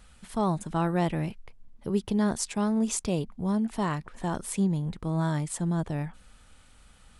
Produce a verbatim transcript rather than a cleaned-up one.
fault of our rhetoric that we cannot strongly state one fact without seeming to belie some other.